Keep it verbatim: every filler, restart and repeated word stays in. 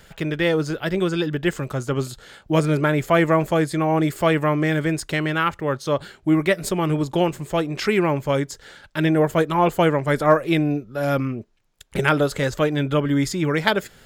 Back in the day, it was I think it was a little bit different because there was wasn't as many five round fights. You know, only five round main events came in afterwards. So we were getting someone who was going from fighting three round fights, and then they were fighting all five round fights, or in um. in Aldo's case, fighting in the W E C, where he had a